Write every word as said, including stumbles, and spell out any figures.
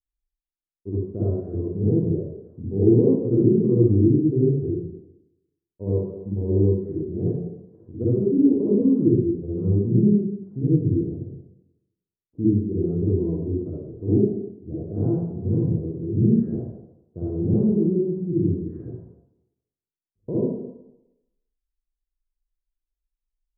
У старшого князя було три вродливі дочки. От молодший князь захотів одружитися на одній з княгинь. Тільки надумав вибрати ту, яка найрозумніша та найвинахідливіша. От